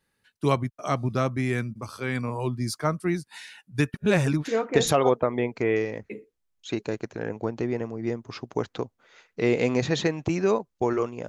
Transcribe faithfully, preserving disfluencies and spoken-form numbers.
to Abu, Abu Dhabi and Bahrain or all these countries. The Creo que es algo también que sí que hay que tener en cuenta y viene muy bien, por supuesto. Eh, en ese sentido, Polonia